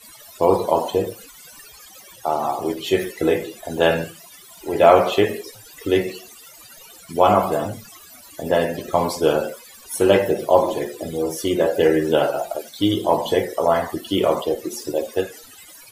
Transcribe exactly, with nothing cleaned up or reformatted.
both objects uh, with shift click, and then without shift click one of them, and then it becomes the selected object, and you'll see that there is a, a key object, align to key object is selected,